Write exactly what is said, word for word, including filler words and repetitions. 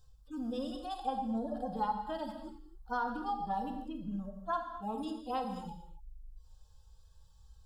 कि नए एग्मोर अडाप्टर की कार्डियो गाइड की गुणवत्ता बड़ी है।